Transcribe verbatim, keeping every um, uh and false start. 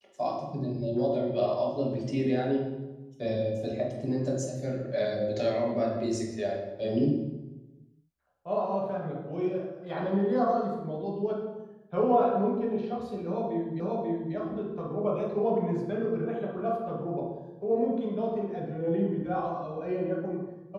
فأعتقد إن الوضع بقى أفضل بكتير يعني في في الحتّة إن أنت تسافر آآ بطيران بقى الbasics يعني، فاهمني؟ آه، آه فاهمك، ويعني أنا ليّا رأي في الموضوع دوّة، هو ممكن الشخص اللي هو بي بي هو بي بياخد التجربة ديّة، هو بالنسبة له الرحلة كلّها في التجربة، هو ممكن دوّة الأدرينالين بتاعه أو أيًا يكن،